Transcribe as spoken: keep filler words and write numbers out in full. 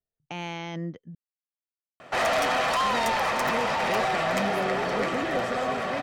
and that